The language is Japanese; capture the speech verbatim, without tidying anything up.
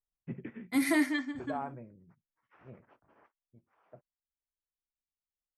ラーメンね、行った